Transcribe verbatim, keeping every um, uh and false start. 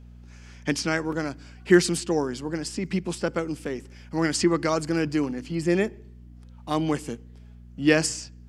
And tonight we're going to hear some stories. We're going to see people step out in faith. And we're going to see what God's going to do. And if he's in it, I'm with it. Yes,